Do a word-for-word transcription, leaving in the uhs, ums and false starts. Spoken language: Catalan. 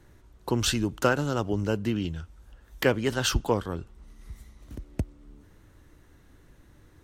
com si dubtara de la bondat divina, que havia de socórrer-lo.